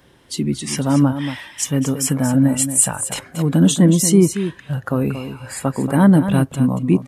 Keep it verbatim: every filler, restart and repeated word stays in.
će biti sa vama sve do sedamnaest sati. U današnjoj emisiji, kao i svakog dana, pratimo bitne